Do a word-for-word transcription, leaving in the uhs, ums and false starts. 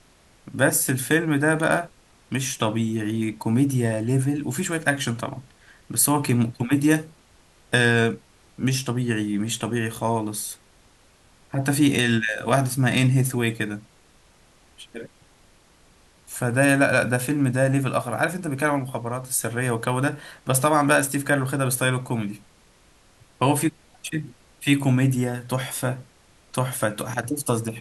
بس الفيلم ده بقى مش طبيعي، كوميديا ليفل وفي شوية أكشن طبعا، بس هو كم- كوميديا آه مش طبيعي، مش طبيعي خالص. حتى في ال... واحدة اسمها إن هيثواي كده، مش فاكر. فده لا لا، ده فيلم ده ليفل آخر. عارف أنت بيتكلم عن المخابرات السرية والجو ده، بس طبعا بقى ستيف كارل خدها بستايله الكوميدي. فهو في في كوميديا تحفة، تحفة، هتفطس ضحك.